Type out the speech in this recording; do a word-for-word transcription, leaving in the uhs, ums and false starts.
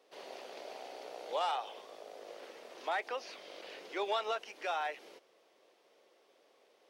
Wow. Michaels, you're one lucky guy.